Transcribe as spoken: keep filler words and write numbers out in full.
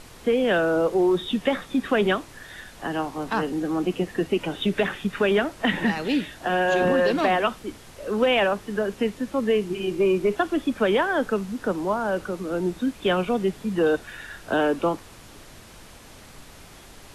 c'est euh, aux super citoyens. Alors, vous ah. allez me demander qu'est-ce que c'est qu'un super citoyen. Ah oui, euh, je vous le demande. Ben alors, ouais, alors c'est, c'est, ce sont des, des, des, des simples citoyens, comme vous, comme moi, comme nous tous, qui un jour décident euh, d'en